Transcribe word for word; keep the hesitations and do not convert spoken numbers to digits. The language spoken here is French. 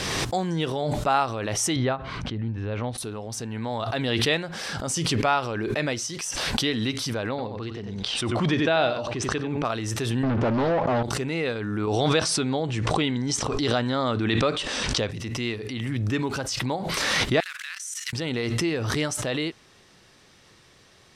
en Iran par la C I A, qui est l'une des agences de renseignement américaines, ainsi que par le M I six, qui est l'équivalent britannique. Ce coup d'État, orchestré donc par les États-Unis notamment, a entraîné le renversement du premier ministre iranien de l'époque, qui avait été élu démocratiquement, et à la place, eh bien, il a été réinstallé